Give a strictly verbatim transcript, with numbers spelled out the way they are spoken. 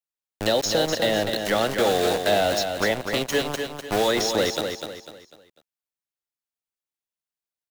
Nelson and John Dole as Rampagin' Roy Slavin.